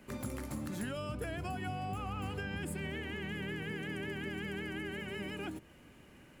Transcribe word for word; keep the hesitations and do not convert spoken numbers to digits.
Yo te voy a